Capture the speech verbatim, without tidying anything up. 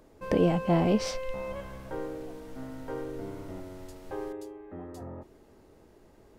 Tuh ya guys.